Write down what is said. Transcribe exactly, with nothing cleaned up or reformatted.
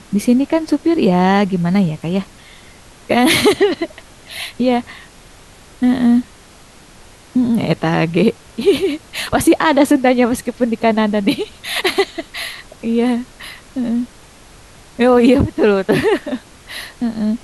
Di sini kan supir ya gimana ya kayak kan ya heeh, heeh, eta ge masih ada Sundanya meskipun di Kanada nih. Iya. Heeh. Oh iya betul betul. Heeh.